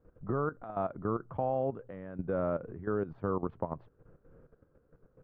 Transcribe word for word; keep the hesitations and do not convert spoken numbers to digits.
Gert, uh, Gert called, and uh, here is her response.